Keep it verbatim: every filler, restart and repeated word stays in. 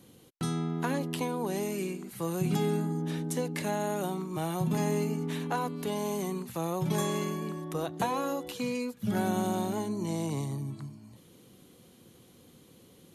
I can't wait for you to come my way. I've been far away, but I'll keep running.